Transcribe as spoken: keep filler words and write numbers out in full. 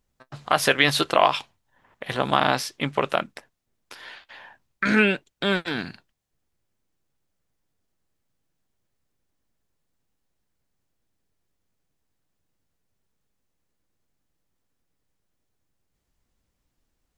hacer bien su trabajo. Es lo más importante.